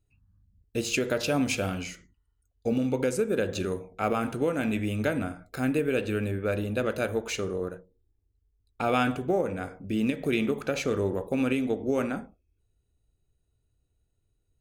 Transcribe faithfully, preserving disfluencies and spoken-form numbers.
Ekicweka kya mushanju omu mbuga z'ebiragiro abantu boona nibingana kandi ebiragiro nibibarinda batariho kushorora. Abantu boona baine kurinda okutashororwa kw'omuringo gwona